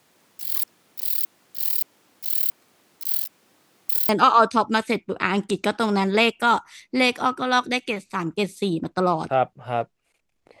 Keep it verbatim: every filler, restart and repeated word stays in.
งั้นอ้อเอาท็อปมาเสร็จปุ๊บอ่ะอังกฤษก็ตรงนั้นเลขก็เลขอ้อก็ลอกได้เกรดสามเกรดสี่มาตลอดครับครับ